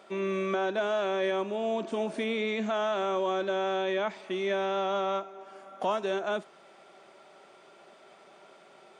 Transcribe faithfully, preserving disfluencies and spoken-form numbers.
ثم لا يموت فيها ولا يحيا قد أف